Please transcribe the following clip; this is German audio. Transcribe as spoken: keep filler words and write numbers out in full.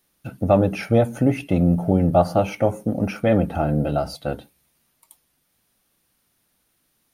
war mit schwer flüchtigen Kohlenwasserstoffen und Schwermetallen belastet.